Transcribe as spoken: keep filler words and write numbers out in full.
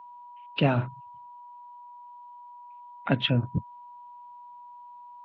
क्या? अच्छा।